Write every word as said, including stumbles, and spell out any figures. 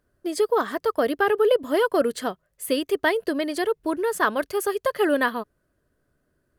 ନିଜକୁ ଆହତ କରିପାର ବୋଲି ଭୟ କରୁଛ, ସେଇଥିପାଇଁ ତୁମେ ନିଜର ପୂର୍ଣ୍ଣ ସାମର୍ଥ୍ୟ ସହିତ ଖେଳୁନାହଁ ।